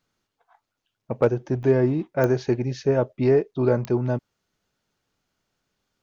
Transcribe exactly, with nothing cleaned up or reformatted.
A partir de ahí ha de seguirse a pie durante una milla.